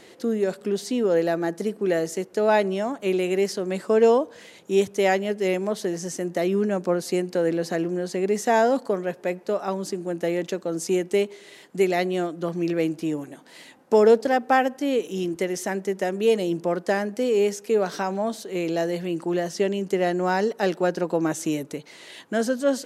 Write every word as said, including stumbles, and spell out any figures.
estudio exclusivo de la matrícula de sexto año, el egreso mejoró y este año tenemos el sesenta y uno por ciento de los alumnos egresados con respecto a un cincuenta y ocho coma siete por ciento del año dos mil veintiuno. Por otra parte, interesante también e importante es que bajamos eh, la desvinculación interanual al cuatro coma siete. Nosotros